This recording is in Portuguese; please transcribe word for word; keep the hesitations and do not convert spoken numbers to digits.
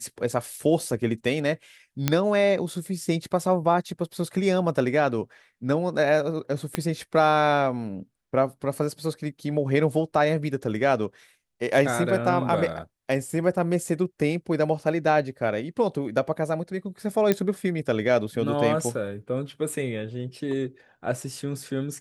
essa força que ele tem, né? Não é o suficiente pra salvar, tipo, as pessoas que ele ama, tá ligado? Não é, é o suficiente pra, pra, pra fazer as pessoas que, que morreram voltarem à vida, tá ligado? É, A gente sempre vai estar Caramba. a gente sempre vai estar à mercê do tempo e da mortalidade, cara. E pronto, dá pra casar muito bem com o que você falou aí sobre o filme, tá ligado? O Senhor do Tempo. Nossa, então, tipo assim, a gente assistiu uns filmes